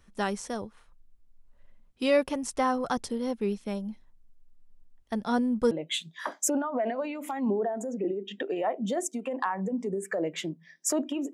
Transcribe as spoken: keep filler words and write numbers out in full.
thyself. Here canst thou utter everything. An unbelievable collection. So now whenever you find more answers related to A I, just you can add them to this collection. So it keeps